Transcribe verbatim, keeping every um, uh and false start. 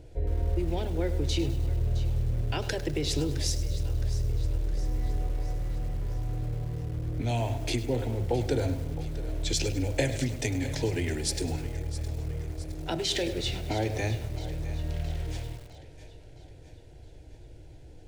We want to work with you. I'll cut the bitch loose. No, keep working with both of them. Just let me know everything that Claudia is doing. I'll be straight with you. All right, then.